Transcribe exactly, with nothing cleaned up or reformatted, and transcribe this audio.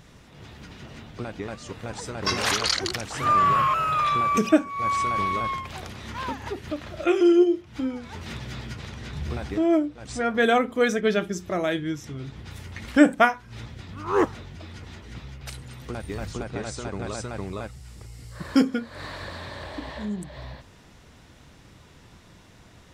Foi a melhor coisa que eu já fiz pra live isso, velho.